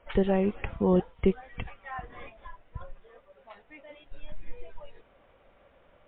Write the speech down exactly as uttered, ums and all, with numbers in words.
the right verdict.